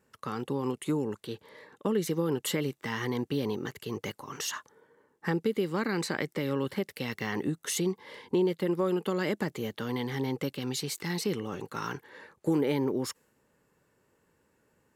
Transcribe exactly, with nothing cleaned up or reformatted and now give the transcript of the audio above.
koskaan tuonut julki, olisi voinut selittää hänen pienimmätkin tekonsa. Hän piti varansa, ettei ollut hetkeäkään yksin, niin etten voinut olla epätietoinen hänen tekemisistään silloinkaan, kun en usko.